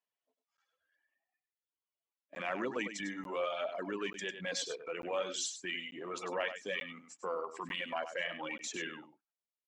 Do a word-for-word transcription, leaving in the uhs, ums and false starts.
And I really do, uh, I really did miss it, but it was the, it was the right thing for, for me and my family to,